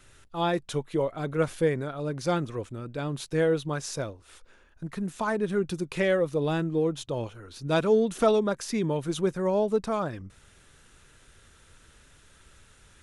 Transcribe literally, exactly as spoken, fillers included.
I took your Agrafena Alexandrovna downstairs myself, and confided her to the care of the landlord's daughters, and that old fellow Maximov is with her all the time.